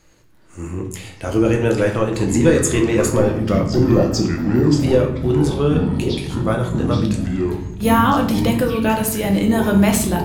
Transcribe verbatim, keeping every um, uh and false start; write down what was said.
Mhm. Darüber reden wir gleich noch intensiver. Jetzt reden wir erstmal über Umwelt. Mögen wir unsere kindlichen Weihnachten immer mit? Ja, und ich denke sogar, dass sie eine innere Messlatte